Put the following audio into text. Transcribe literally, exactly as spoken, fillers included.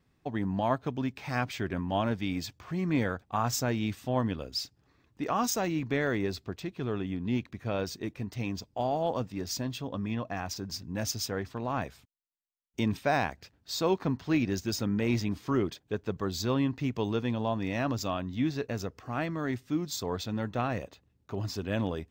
remarkably captured in Monavy's premier acai formulas. The acai berry is particularly unique because it contains all of the essential amino acids necessary for life. In fact, so complete is this amazing fruit that the Brazilian people living along the Amazon use it as a primary food source in their diet. Coincidentally,